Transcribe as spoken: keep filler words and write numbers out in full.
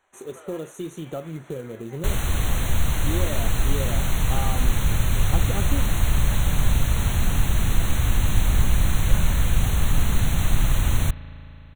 It's called a C C W permit, isn't it? Yeah, yeah. Um, I, th I think...